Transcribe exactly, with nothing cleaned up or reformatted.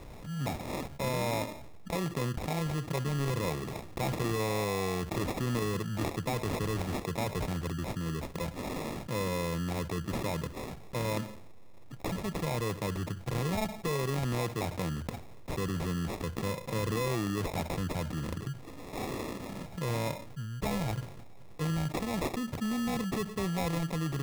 Da. Uh, uite, în cazul problemelor răului. Asta e o chestiune discutată și rău discutată, cum vorbim și noi despre uh, în altă episoadă. Uh, cum să-ți arăt, adică, relația rău neoplatonică și origenistă, că răul este absența binelui. Uh, dar, în același timp, nu merge pe varianta lui